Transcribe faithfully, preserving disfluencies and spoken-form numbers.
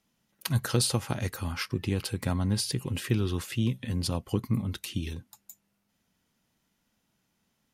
Christopher Ecker studierte Germanistik und Philosophie in Saarbrücken und Kiel.